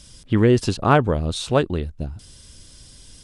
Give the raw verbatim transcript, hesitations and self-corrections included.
He raised his eyebrows slightly at that.